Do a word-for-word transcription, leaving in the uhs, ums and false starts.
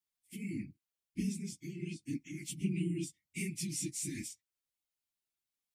Form business owners and entrepreneurs into success.